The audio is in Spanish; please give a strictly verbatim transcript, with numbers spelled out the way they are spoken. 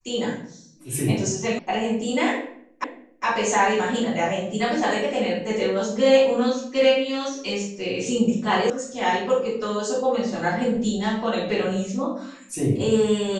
Argentina. Sí, Entonces, el- Argentina, a pesar, imagínate, Argentina, a pesar de que tener, de tener unos, gre- unos gremios este, sindicales que hay, porque todo eso comenzó en Argentina con el peronismo, sí.